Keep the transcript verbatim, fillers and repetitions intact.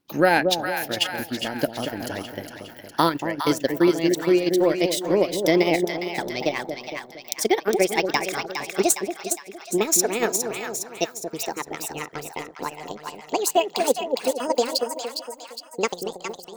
Grab fresh cookies out the oven type thing. Andre is the freezer creator extraordinaire. That will make it out. So go to Andre's Psyche dot com and just, just mouse around. If you still have mouse around on your phone, let your spirit guide you through all of the options. Nothing's made.